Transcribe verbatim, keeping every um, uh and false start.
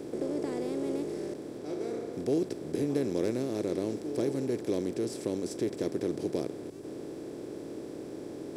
तो बता रहे हैं मैंने both Bhind and Morena are around five hundred kilometers from state capital Bhopal.